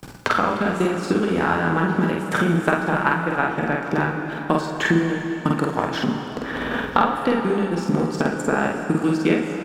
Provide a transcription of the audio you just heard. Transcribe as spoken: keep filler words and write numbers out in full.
Trauter, sehr surrealer, manchmal extrem satter, angereicherter Klang aus Tönen und Geräuschen. Auf der Bühne des Mozart-Saals begrüßt jetzt